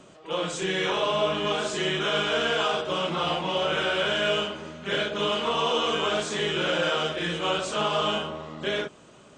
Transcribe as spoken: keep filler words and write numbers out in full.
Τον Σιών βασιλέα των Αμοραίων και τον Όρ βασιλέα της Βασάν.